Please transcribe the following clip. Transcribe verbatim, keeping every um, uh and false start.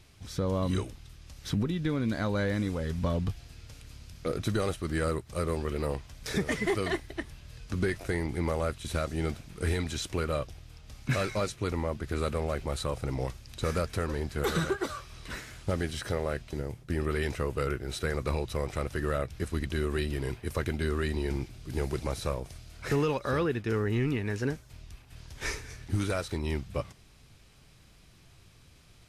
So, um, Yo. so what are you doing in L A anyway, bub? Uh, to be honest with you, I don't, I don't really know. You know the, the big thing in my life just happened. You know, him just split up. I, I split him up because I don't like myself anymore. So that turned me into a, I mean, just kind of like, you know, being really introverted and staying at the hotel and trying to figure out if we could do a reunion, if I can do a reunion, you know, with myself. It's a little early to do a reunion, isn't it? Who's asking you, but